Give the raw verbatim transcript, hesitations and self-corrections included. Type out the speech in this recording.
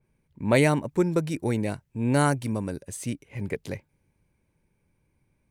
ꯃꯌꯥꯝ ꯑꯄꯨꯟꯕꯒꯤ ꯑꯣꯏꯅ ꯉꯥꯒꯤ ꯃꯃꯜ ꯑꯁꯤ ꯍꯦꯟꯒꯠꯂꯦ꯫